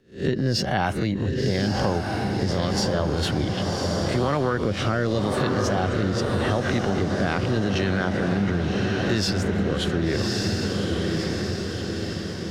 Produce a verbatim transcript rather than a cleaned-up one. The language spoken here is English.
Fitness Athlete with Dan Pope is on sale this week. If you want to work with higher level fitness athletes and help people get back into the gym after an injury, this is the course for you.